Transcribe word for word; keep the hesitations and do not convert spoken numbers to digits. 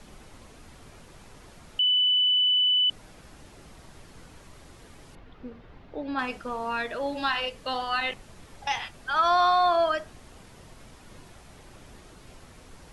Oh my god, oh my god. Oh,